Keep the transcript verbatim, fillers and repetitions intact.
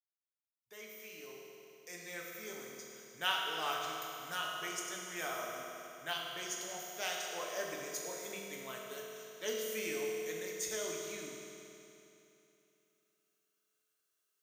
they feel in their feelings, not logic, not based in reality, not based on facts or evidence or anything like that. They feel and they tell you